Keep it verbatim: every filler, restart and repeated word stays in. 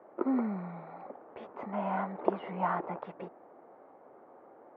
Hmm, bitmeyen bir rüyada gibi.